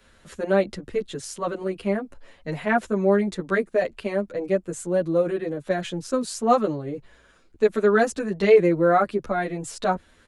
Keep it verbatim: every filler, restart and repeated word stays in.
half the night to pitch a slovenly camp, and half the morning to break that camp and get the sled loaded in a fashion so slovenly that for the rest of the day they were occupied in stopping